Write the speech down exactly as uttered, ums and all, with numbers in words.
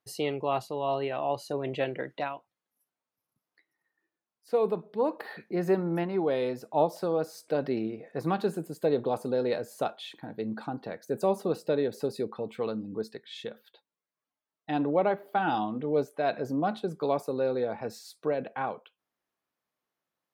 and glossolalia also engender doubt? So the book is in many ways also a study, as much as it's a study of glossolalia as such, kind of in context, it's also a study of sociocultural and linguistic shift. And what I found was that as much as glossolalia has spread out